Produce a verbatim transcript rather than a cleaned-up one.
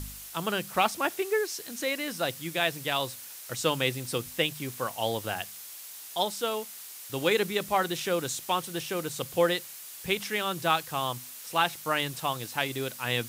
I'm going to cross my fingers and say it is. Like, you guys and gals are so amazing, so thank you for all of that. Also, the way to be a part of the show, to sponsor the show, to support it, patreon dot com slash Brian Tong is how you do it. I am